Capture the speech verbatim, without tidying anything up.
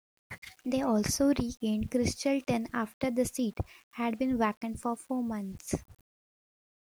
They also regained Christleton after the seat had been vacant for four months.